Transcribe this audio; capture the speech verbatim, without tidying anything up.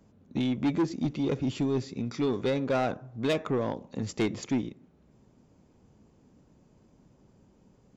The biggest E T F issuers include Vanguard, BlackRock, and State Street.